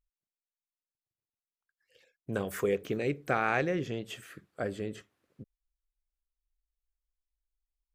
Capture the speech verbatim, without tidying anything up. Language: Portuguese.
Não, foi aqui na Itália, a gente, a gente